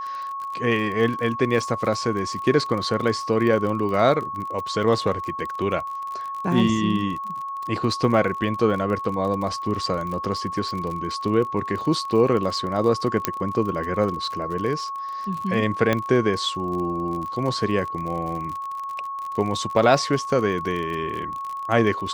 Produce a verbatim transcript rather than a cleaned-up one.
Eh, él, él tenía esta frase de: si quieres conocer la historia de un lugar, observa su arquitectura. Ay, sí. Y, y justo me arrepiento de no haber tomado más tours a- en otros sitios en donde estuve, porque justo relacionado a esto que te cuento de la Guerra de los Claveles, Ujú. enfrente de su, ¿cómo sería? Como, como su palacio esta de, de, ay, de